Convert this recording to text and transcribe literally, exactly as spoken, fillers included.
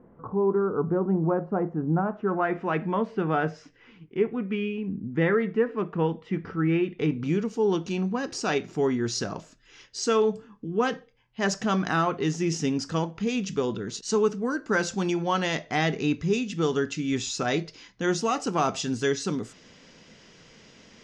coder or building websites is not your life like most of us, it would be very difficult to create a beautiful looking website for yourself. So what has come out is these things called page builders. So with WordPress, when you want to add a page builder to your site, there's lots of options. There's some